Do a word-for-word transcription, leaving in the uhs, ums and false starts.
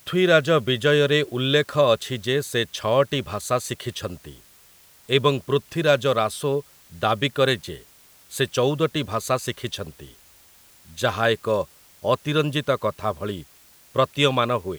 ପୃଥ୍ୱୀରାଜ ବିଜୟରେ ଉଲ୍ଲେଖ ଅଛି ଯେ ସେ ଛଅଟି ଭାଷା ଶିଖିଛନ୍ତି, ଏବଂ ପୃଥ୍ୱୀରାଜ ରାସୋ ଦାବି କରେ ଯେ ସେ ଚଉଦଟି ଭାଷା ଶିଖିଛନ୍ତି, ଯାହା ଏକ ଅତିରଞ୍ଜିତ କଥା ଭଳି ପ୍ରତୀୟମାନ ହୁଏ ।